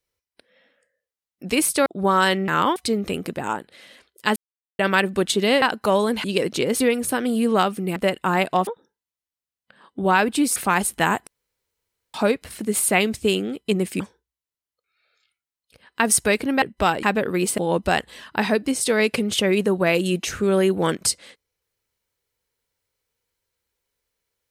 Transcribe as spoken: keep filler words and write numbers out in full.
This story, one I often think about, as I might have butchered it, that goal and how you get the gist, doing something you love now that I offer. Why would you sacrifice that? Hope for the same thing in the future. I've spoken about but habit reset before, but I hope this story can show you the way you truly want